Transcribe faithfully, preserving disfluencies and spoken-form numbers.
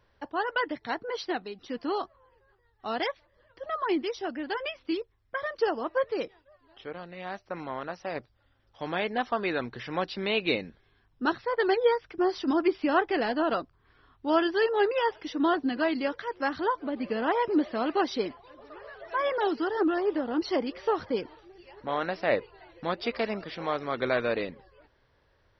پارا با دقت مشنوید. چطور؟ عارف تو نماینده شاگردان نیستی؟ برام جواب بده. چرا نه هستم مامان صاحب. خب من نفهمیدم که شما چی میگین. مقصد من این است که من شما بسیار گله دارم و آرزوی مهمی است که شما از نگاه لیاقت و اخلاق به دیگران یک مثال باشین. من این موضوع را همراه دارم شریک ساختیم. مامان صاحب ما چی کردیم که شما از ما گله دارین؟